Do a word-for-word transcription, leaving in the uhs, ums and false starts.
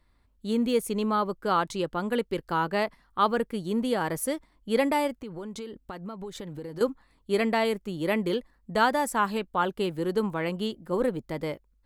இந்திய சினிமாவுக்கு ஆற்றிய பங்களிப்பிற்காக அவருக்கு இந்திய அரசு இரண்டாயிரத்தி ஒன்றில் பத்ம பூஷன் விருதும், இரண்டாயிரத்தி இரண்டில் தாதாசாகேப் பால்கே விருதும் வழங்கி கௌரவித்தது.